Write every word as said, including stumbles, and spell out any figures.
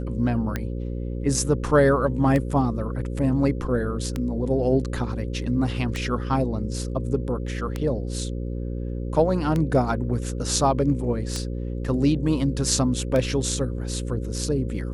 of memory is the prayer of my father at family prayers in the little old cottage in the Hampshire Highlands of the Berkshire Hills, calling on God with a sobbing voice to lead me into some special service for the Savior.